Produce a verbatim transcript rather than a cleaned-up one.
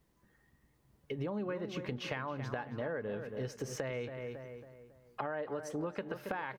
The only way that you can challenge that narrative is to say, all right, let's look at the fact